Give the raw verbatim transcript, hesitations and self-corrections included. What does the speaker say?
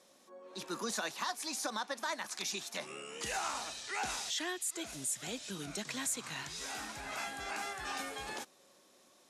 Ich begrüße euch herzlich zur Muppet Weihnachtsgeschichte. Charles Dickens, weltberühmter Klassiker.